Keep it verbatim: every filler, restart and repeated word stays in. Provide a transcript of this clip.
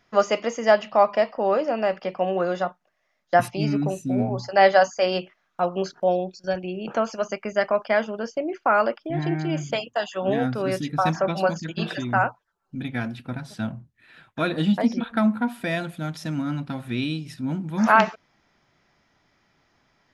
você precisar de qualquer coisa, né? Porque como eu já, já fiz o Sim, sim. concurso, né? Já sei alguns pontos ali. Então, se você quiser qualquer ajuda, você me fala que a gente Ah, senta ah, junto, eu eu sei te que eu sempre passo posso algumas contar dicas, contigo. tá? Obrigado de coração. Olha, a gente tem que Imagina. marcar um café no final de semana, talvez. Vamos, vamos Ai,